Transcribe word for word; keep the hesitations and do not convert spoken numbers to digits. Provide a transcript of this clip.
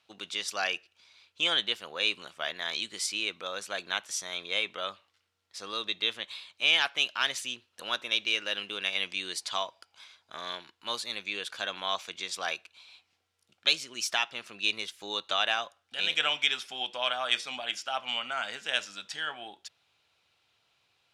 but just like he on a different wavelength right now. You can see it, bro. It's like not the same. Yay, bro. It's a little bit different. And I think honestly, the one thing they did let him do in that interview is talk. Um, most interviewers cut him off for just like basically stop him from getting his full thought out. That and, nigga don't get his full thought out if somebody stop him or not. His ass is a terrible. T-